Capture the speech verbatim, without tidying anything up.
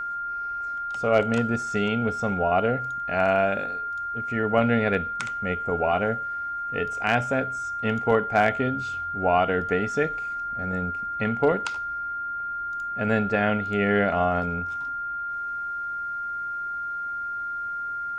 So I've made this scene with some water. Uh, if you're wondering how to make the water, it's assets, import package, water basic, and then import. And then down here on